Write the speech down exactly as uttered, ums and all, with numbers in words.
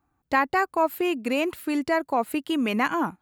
Tata coffee grand filter coffee ᱠᱤ ᱢᱮᱱᱟᱜᱼᱟ?